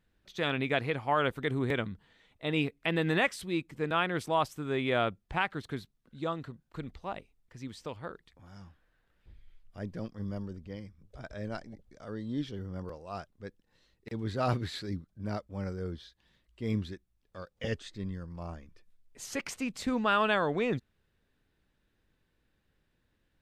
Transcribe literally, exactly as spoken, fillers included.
touchdown, and he got hit hard. I forget who hit him. And he and then the next week, the Niners lost to the uh, Packers because Young could, couldn't play because he was still hurt. Wow. I don't remember the game. I, and I, I usually remember a lot, but it was obviously not one of those games that are etched in your mind. sixty-two mile an hour winds.